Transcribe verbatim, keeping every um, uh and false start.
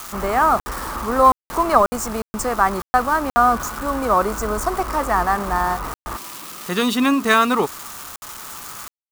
있는데요. 물론 국공립 어린이집이 근처에 많이 있다고 하면 국공립 어린이집을 선택하지 않았나. 대전시는 대안으로